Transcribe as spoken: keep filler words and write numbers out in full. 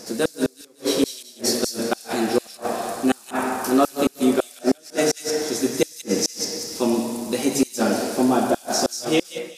So those are the real keys for the back-end drive. Now, another thing you guys notice is the distance from the hitting zone, from my back. So here,